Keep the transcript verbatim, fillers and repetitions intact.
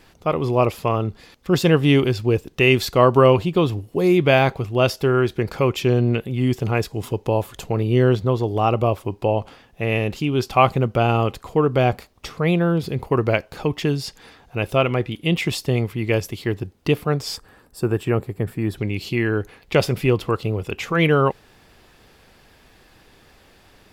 Thought it was a lot of fun. First interview is with Dave Scarborough. He goes way back with Lester. He's been coaching youth and high school football for twenty years, knows a lot about football. And he was talking about quarterback trainers and quarterback coaches. And I thought it might be interesting for you guys to hear the difference so that you don't get confused when you hear Justin Fields working with a trainer.